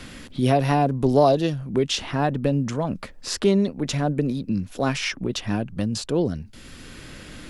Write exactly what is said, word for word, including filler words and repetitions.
He had had blood which had been drunk, skin which had been eaten, flesh which had been stolen.